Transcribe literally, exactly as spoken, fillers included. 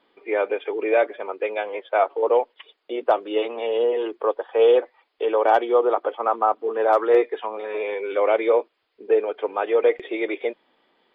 de seguridad que se mantengan ese aforo y también el proteger el horario de las personas más vulnerables, que son el horario de nuestros mayores, que sigue vigente.